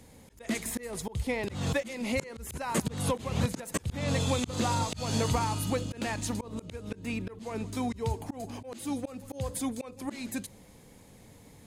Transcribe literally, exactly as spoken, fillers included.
The exhale's volcanic, the inhale is seismic. So brothers just panic when the live one arrives with the natural ability to run through your crew on two one four, two one three to